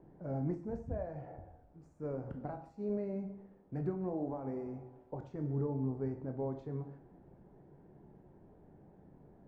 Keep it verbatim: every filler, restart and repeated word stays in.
My jsme se s bratřími nedomlouvali, o čem budou mluvit, nebo o čem